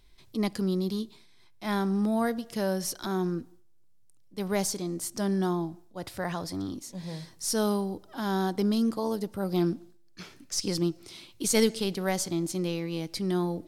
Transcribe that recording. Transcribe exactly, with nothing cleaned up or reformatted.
in a community, um, more because um, the residents don't know what fair housing is. Mm-hmm. So uh, the main goal of the program, excuse me, is educate the residents in the area to know